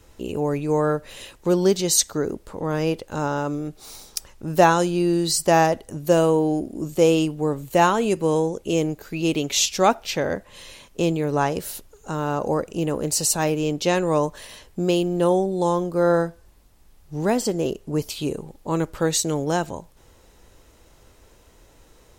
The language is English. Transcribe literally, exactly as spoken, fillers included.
or your religious group, right? Um, values that, though they were valuable in creating structure in your life, uh, or, you know, in society in general, may no longer resonate with you on a personal level.